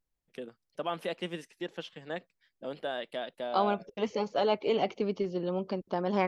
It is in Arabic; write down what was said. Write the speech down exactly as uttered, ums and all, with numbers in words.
كده طبعا في اكتيفيتيز كتير فشخ هناك. لو انت ك ك اه، ما انا كنت لسه اسالك ايه الاكتيفيتيز اللي ممكن تعملها،